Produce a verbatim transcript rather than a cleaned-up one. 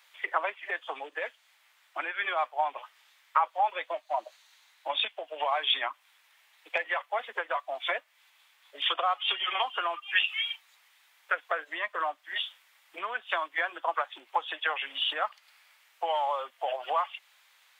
on va essayer d'être modeste. On est venu apprendre, apprendre et comprendre. Ensuite, pour pouvoir agir. C'est-à-dire quoi? C'est-à-dire qu'en fait, il faudra absolument que l'on puisse, ça se passe bien, que l'on puisse, nous, ici en Guyane, mettre en place une procédure judiciaire pour, pour voir